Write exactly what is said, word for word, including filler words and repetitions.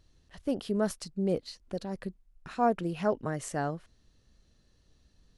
I think you must admit that I could hardly help myself.